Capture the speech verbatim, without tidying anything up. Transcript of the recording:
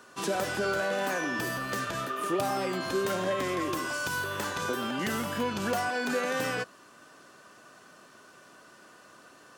Tuckerland, flying through a haze, but you could blind it.